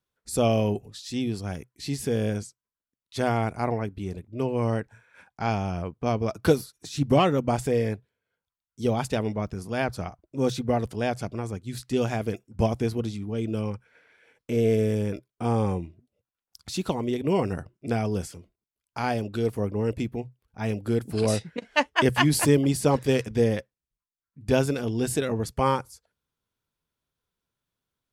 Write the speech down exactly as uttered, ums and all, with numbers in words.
So she was like, she says, John, I don't like being ignored, uh, blah, blah. Because she brought it up by saying, yo, I still haven't bought this laptop. Well, she brought up the laptop, and I was like, you still haven't bought this? What are you waiting on? And um, she called me ignoring her. Now, listen, I am good for ignoring people. I am good for if you send me something that doesn't elicit a response,